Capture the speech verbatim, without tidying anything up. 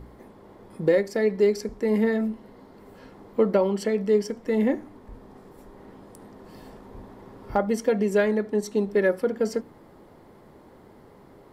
Back side देख सकते हैं और डाउन साइड देख सकते हैं। आप इसका डिज़ाइन अपनी स्क्रीन पे रेफ़र कर सकते हैं।